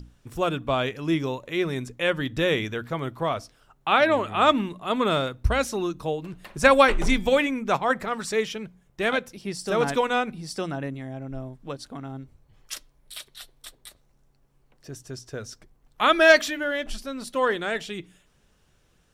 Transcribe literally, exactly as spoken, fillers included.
flooded by illegal aliens every day. They're coming across. I don't. Mm. I'm. I'm gonna press a little Colton. Is that why? Is he avoiding the hard conversation? Damn it! Uh, he's still. Is that not, what's going on? He's still not in here. I don't know what's going on. Tisk tisk tisk. I'm actually very interested in the story, and I actually